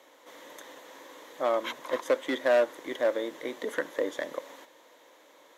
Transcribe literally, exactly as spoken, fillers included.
Um, except you'd have you'd have a, a different phase angle.